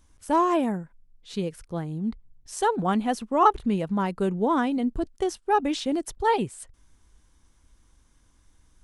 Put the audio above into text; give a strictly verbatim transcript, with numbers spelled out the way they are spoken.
"Sire," she exclaimed, "someone has robbed me of my good wine and put this rubbish in its place."